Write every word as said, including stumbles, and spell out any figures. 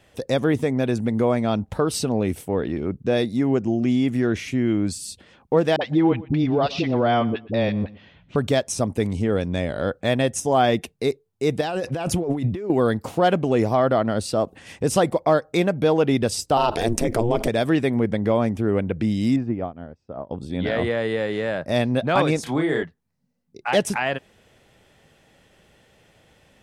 everything that has been going on personally for you, that you would leave your shoes, or that you would be rushing around and forget something here and there. And it's like, it, it, that that's what we do. We're incredibly hard on ourselves. It's like our inability to stop and take a look at everything we've been going through and to be easy on ourselves, you know? Yeah, yeah, yeah, yeah. And no, I mean, it's weird. It's, I, I had